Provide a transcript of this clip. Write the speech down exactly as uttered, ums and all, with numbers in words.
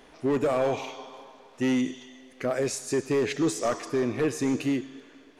wurde auch die K S C T-Schlussakte in Helsinki